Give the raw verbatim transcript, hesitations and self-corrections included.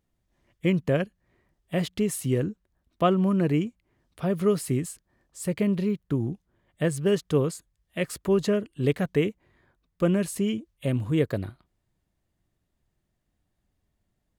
Interstitial pulmonary fibrosis secondary two asbestos exposure ᱞᱮᱠᱟᱛᱮ ᱯᱟᱹᱱᱟᱹᱨᱥᱤ ᱮᱢ ᱦᱩᱭ ᱟᱠᱟᱱᱟ ᱾